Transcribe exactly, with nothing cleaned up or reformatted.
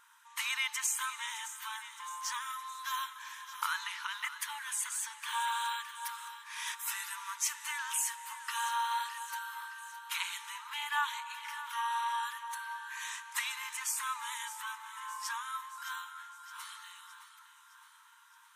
तेरे जैसा मैं बन जाऊंगा, हौले हौले थोड़ा सा सुधार दो, फिर मुझे दिल से पुकार दो, कह दे मेरा है एक बार तो, तेरे जैसा मैं बन जाऊंगा।